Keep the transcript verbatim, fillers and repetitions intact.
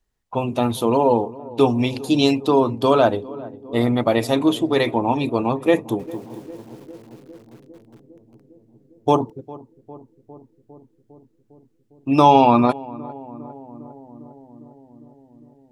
con tan solo dos mil quinientos dólares. Eh, me parece algo súper económico, ¿no crees tú? Por... No, no.